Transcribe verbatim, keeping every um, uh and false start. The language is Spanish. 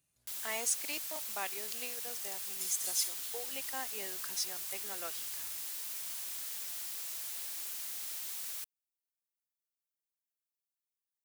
Ha escrito varios libros de administración pública y educación tecnológica.